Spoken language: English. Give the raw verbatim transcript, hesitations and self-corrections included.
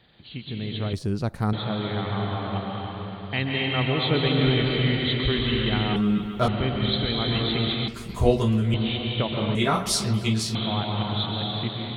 Heating these races, I can't tell you how hard. And then I've also been doing a few just cruisy, um, I've been just doing like these things, call them the mini docker meetups, and you can just invite like